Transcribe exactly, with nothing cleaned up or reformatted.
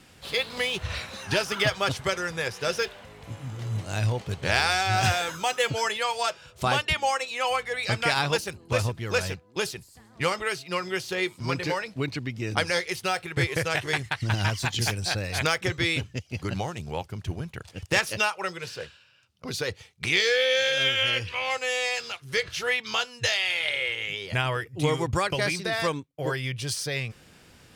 Kidding me? Doesn't get much better than this, does it? I hope it does. Uh, Monday morning, you know what? Five. Monday morning, you know what I'm going to be? I'm okay, not, I hope, listen, listen, I hope you're listen, right. listen. You know what I'm going to, you know what I'm going to say Monday winter, morning? Winter begins. I'm not, it's not going to be, it's not going to be. No, that's what you're going to say. It's not going to be, good morning, welcome to winter. That's not what I'm going to say. I'm going to say, good morning, Victory Monday. Now, are, do we're, you we're broadcasting that, from, or are you just saying,